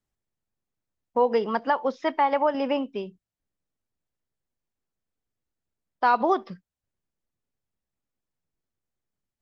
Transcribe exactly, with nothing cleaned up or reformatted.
हो गई मतलब उससे पहले वो लिविंग थी। ताबूत।